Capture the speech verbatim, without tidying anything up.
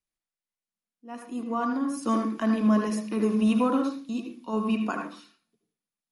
Las iguanas son animales herbívoros y ovíparos.